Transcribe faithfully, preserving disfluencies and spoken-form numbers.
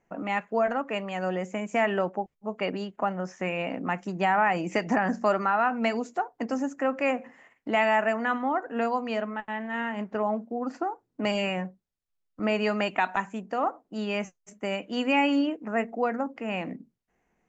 Me acuerdo que en mi adolescencia lo poco que vi cuando se maquillaba y se transformaba me gustó, entonces creo que le agarré un amor. Luego mi hermana entró a un curso, me medio me capacitó y este y de ahí recuerdo que